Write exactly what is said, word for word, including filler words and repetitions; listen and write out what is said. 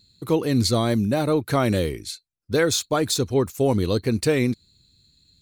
enzyme nattokinase. Their spike support formula contains